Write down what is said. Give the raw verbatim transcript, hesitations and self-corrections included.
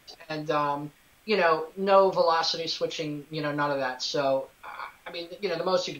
and um, you know, no velocity switching, you know, none of that. So, uh, I mean, you know, the most you can